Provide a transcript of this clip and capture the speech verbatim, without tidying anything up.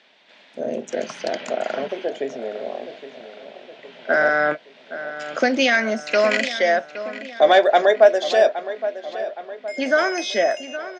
I don't think they're chasing me anymore. Um, uh, Clintion is still on the ship. I'm right, I'm right by the ship. I'm right by the ship. I'm right by the He's on the ship. He's on the